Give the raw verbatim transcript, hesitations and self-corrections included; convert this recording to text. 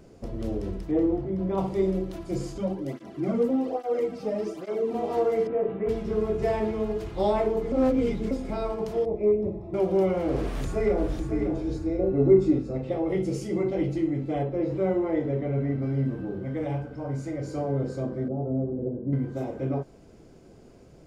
No, there will be nothing to stop me. No more R H S, no more R H S, Visa or Daniel. I will be the most powerful in the world. Seance should be interesting. The witches, I can't wait to see what they do with that. There's no way they're going to be believable. They're going to have to probably sing a song or something. I don't know what they're going to do with that. They're not.